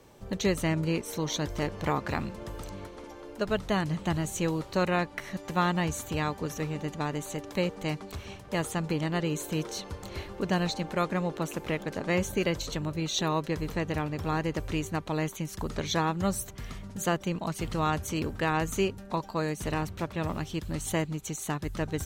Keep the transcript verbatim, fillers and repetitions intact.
na čijoj zemlji slušate program. Dobar dan, danas je utorak, dvanaesti avgust dve hiljade dvadeset pete. Ja sam Biljana Ristić. U današnjem programu posle pregleda vesti reći ćemo više o objavi federalne vlade da prizna palestinsku državnost, zatim o situaciji u Gazi, o kojoj se raspravljalo na hitnoj sednici Saveta